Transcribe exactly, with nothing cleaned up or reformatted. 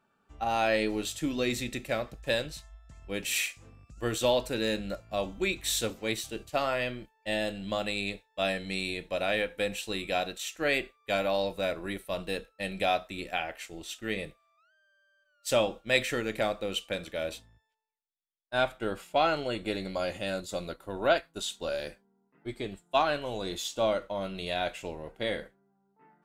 I was too lazy to count the pins, which resulted in uh, weeks of wasted time and money by me, but I eventually got it straight, got all of that refunded, and got the actual screen. So make sure to count those pins, guys. After finally getting my hands on the correct display, we can finally start on the actual repair.